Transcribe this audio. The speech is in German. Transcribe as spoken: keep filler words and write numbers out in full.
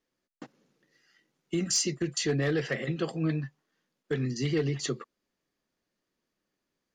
Institutionelle Veränderungen können sicherlich zur